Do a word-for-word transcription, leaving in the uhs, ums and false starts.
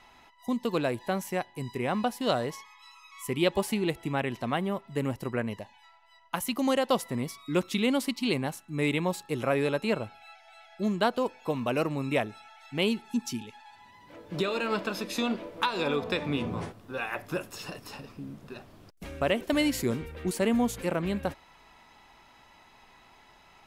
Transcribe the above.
junto con la distancia entre ambas ciudades, sería posible estimar el tamaño de nuestro planeta. Así como Eratóstenes, los chilenos y chilenas mediremos el radio de la Tierra. Un dato con valor mundial, made in Chile. Y ahora nuestra sección, hágalo usted mismo. Para esta medición usaremos herramientas